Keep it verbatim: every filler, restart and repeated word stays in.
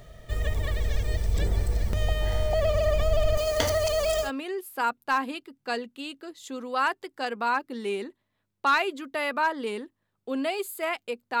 तमिल साप्ताहिक कल्कीक शुरुआत करबाक लेल पाइ जुटयबा लेल उन्नैस सए एकतालीस